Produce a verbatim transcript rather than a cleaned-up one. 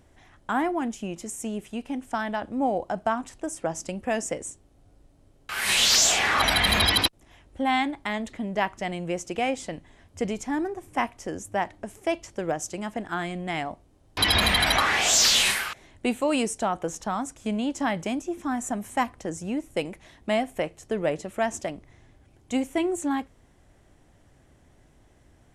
I want you to see if you can find out more about this rusting process. Plan and conduct an investigation to determine the factors that affect the rusting of an iron nail. Before you start this task, you need to identify some factors you think may affect the rate of rusting. Do things like